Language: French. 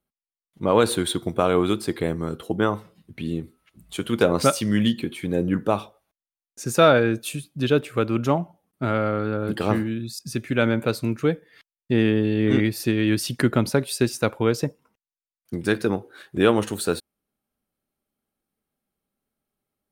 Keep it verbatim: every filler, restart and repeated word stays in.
Bah, ouais, se se comparer aux autres, c'est quand même, heu, trop bien et puis, surtout, tu as un Bah stimuli que tu n'as nulle part. C'est ça, heu, tu déjà, tu vois d'autres gens, heu, Grave. tu c c'est plus la même façon de jouer Mmh. et c'est aussi que comme ça que tu sais si tu as progressé. Exactement. D'ailleurs, moi, je trouve ça s